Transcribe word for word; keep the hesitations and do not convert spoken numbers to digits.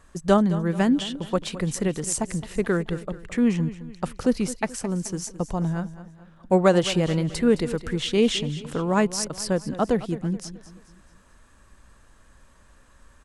is done in revenge of what she considered a second figurative obtrusion of Clytie's excellences upon her, or whether she had an intuitive appreciation of the rights of certain other heathens,